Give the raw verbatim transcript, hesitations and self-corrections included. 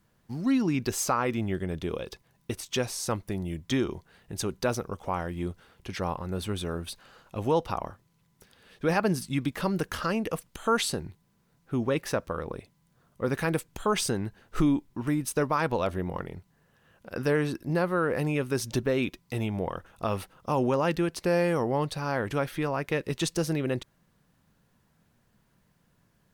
really deciding you're going to do it. It's just something you do, and so it doesn't require you to draw on those reserves of willpower. So what happens, you become the kind of person who wakes up early, or the kind of person who reads their Bible every morning. There's never any of this debate anymore of, oh, will I do it today, or won't I, or do I feel like it? It just doesn't even enter.